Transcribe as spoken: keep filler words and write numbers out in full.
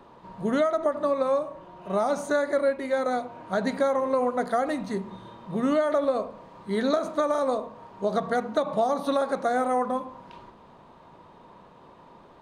గుడివాడ పట్టణంలో రాజశేఖర రెడ్డి గారు అధికారంలో ఉన్న కానించి గుడివాడలో ఇళ్ల స్థలాలు ఒక పెద్ద పార్సులాగా తయారవడం,